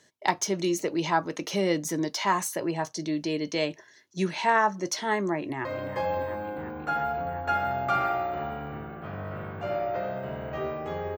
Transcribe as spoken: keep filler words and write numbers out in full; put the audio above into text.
activities that we have with the kids and the tasks that we have to do day to day. You have the time right now.